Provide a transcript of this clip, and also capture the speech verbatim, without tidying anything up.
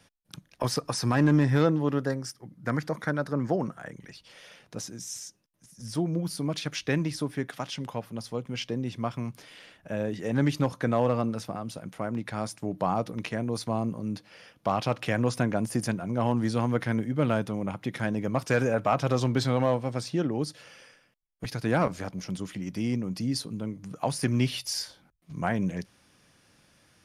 aus, aus meinem Hirn, wo du denkst, da möchte auch keiner drin wohnen eigentlich. Das ist so mus, so much. Ich habe ständig so viel Quatsch im Kopf und das wollten wir ständig machen. Äh, ich erinnere mich noch genau daran, das war abends ein Primely-Cast, wo Bart und Kernlos waren und Bart hat Kernlos dann ganz dezent angehauen, wieso haben wir keine Überleitung oder habt ihr keine gemacht? Der Bart hat da so ein bisschen, was ist hier los? Und ich dachte, ja, wir hatten schon so viele Ideen und dies und dann aus dem Nichts, mein Eltern.